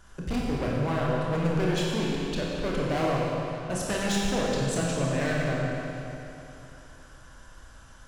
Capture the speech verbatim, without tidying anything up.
The people went wild when the British fleet took Portobello, a Spanish port in Central America.